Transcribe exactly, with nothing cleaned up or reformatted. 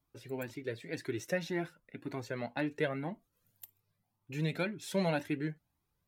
Psychobalitique là-dessus. Est-ce que les stagiaires et potentiellement alternants d'une école sont dans la tribu?